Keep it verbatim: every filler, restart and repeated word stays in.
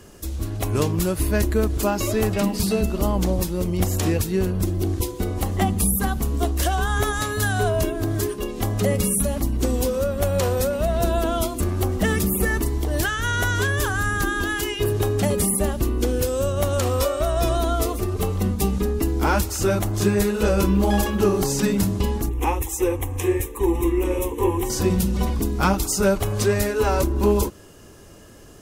L'homme ne fait que passer dans ce grand monde mystérieux. Except the color, except the world, except life, except love. Acceptez le monde aussi, acceptez couleur aussi, acceptez la peau.